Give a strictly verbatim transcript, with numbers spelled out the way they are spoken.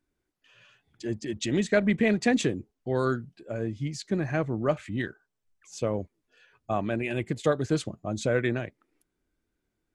Jimmy's got to be paying attention, or uh, he's going to have a rough year. So, um, and, and it could start with this one on Saturday night.